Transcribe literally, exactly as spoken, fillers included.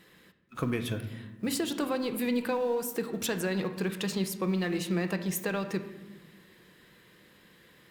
kobiecie? Myślę, że to wynikało z tych uprzedzeń, o których wcześniej wspominaliśmy, takich stereotypów